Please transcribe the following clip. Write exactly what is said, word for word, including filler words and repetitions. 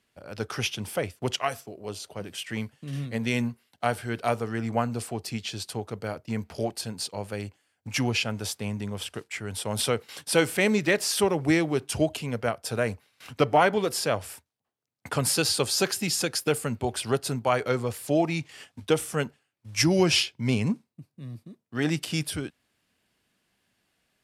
uh, the Christian faith, which I thought was quite extreme. Mm-hmm. And then I've heard other really wonderful teachers talk about the importance of a Jewish understanding of Scripture and so on. So, so family, that's sort of where we're talking about today. The Bible itself consists of sixty-six different books written by over forty different Jewish men. Mm-hmm. Really key to it.